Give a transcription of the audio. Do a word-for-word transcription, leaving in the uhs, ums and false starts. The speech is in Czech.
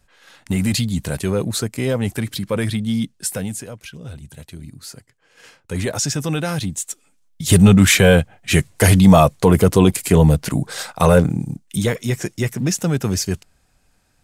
Někdy řídí traťové úseky a v některých případech řídí stanici a přilehlý traťový úsek. Takže asi se to nedá říct jednoduše, že každý má tolik a tolik kilometrů. Ale jak, jak, jak byste mi to vysvětlili?